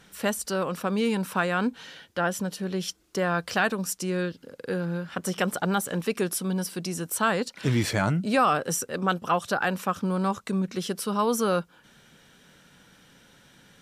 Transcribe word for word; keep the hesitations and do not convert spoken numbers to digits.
Feste und Familienfeiern, da ist natürlich der Kleidungsstil äh, hat sich ganz anders entwickelt, zumindest für diese Zeit. Inwiefern? Ja, es, man brauchte einfach nur noch gemütliche Zuhause.